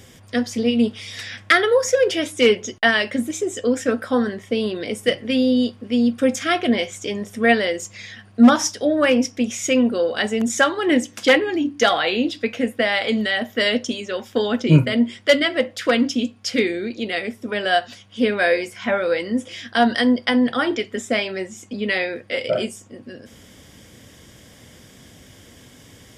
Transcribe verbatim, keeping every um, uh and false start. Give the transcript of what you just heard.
Absolutely. And I'm also interested, because uh, this is also a common theme, is that the the protagonist in thrillers must always be single, as in someone has generally died because they're in their thirties or forties. Mm. Then they're never twenty-two, you know, thriller heroes, heroines. Um, and, and I did the same as, you know, it's...